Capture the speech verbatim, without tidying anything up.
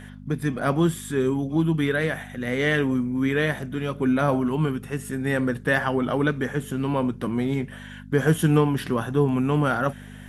بتبقى بص وجوده بيريح العيال وبيريح الدنيا كلها، والام بتحس ان هي مرتاحة، والاولاد بيحسوا ان هم مطمنين، بيحسوا انهم مش لوحدهم، انهم يعرفوا